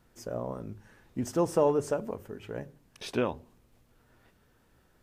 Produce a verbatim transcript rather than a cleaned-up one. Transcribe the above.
Sell, and you'd still sell the subwoofers, right? Still.